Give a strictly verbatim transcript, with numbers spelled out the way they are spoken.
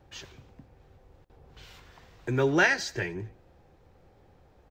And the last thing